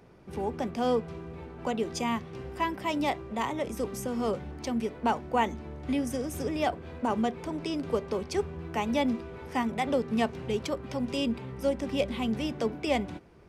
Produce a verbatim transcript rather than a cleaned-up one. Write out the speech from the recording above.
thành phố Cần Thơ. Qua điều tra, Khang khai nhận đã lợi dụng sơ hở trong việc bảo quản, lưu giữ dữ liệu, bảo mật thông tin của tổ chức, cá nhân. Khang đã đột nhập lấy trộm thông tin rồi thực hiện hành vi tống tiền.